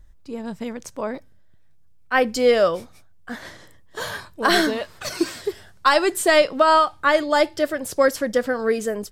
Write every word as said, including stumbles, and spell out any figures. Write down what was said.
Do you have a favorite sport? I do. What is it? I would say, well, I like different sports for different reasons.